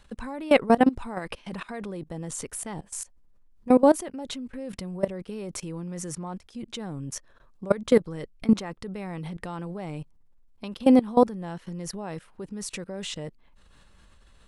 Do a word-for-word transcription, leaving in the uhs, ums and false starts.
The party at Rudham Park had hardly been a success, nor was it much improved in wit or gaiety when Missus Montacute Jones, Lord Giblet, and Jack De Baron had gone away, and Canon Holdenough and his wife, with Mister Groschut,